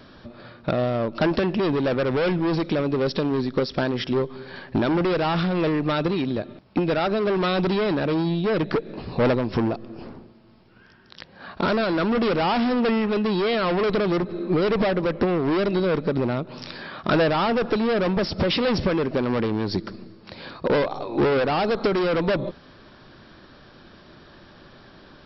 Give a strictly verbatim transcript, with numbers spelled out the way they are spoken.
கண்டென்ட்லயும் இது இல்லை. வேற வேர்ல்டு மியூசிக்ல வந்து வெஸ்டர்ன் மியூசிக்கோ ஸ்பானிஷ்லயோ நம்முடைய ராகங்கள் மாதிரி இல்லை. இந்த ராகங்கள் மாதிரியே நிறைய இருக்கு உலகம் ஃபுல்லா. ஆனா நம்முடைய ராகங்கள் வந்து ஏன் அவ்வளவு தூரம் வேறுபாடு பட்டும் உயர்ந்ததும் இருக்கிறதுனா அந்த ராகத்திலேயே ரொம்ப ஸ்பெஷலைஸ் பண்ணிருக்கு நம்முடைய மியூசிக். ராகத்துடைய ரொம்ப